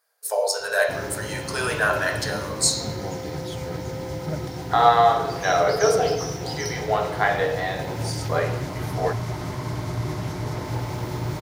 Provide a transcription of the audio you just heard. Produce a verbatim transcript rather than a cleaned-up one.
falls into that group for you. Clearly not Mac Jones. Um, no, it feels like Q B one kind of ends like before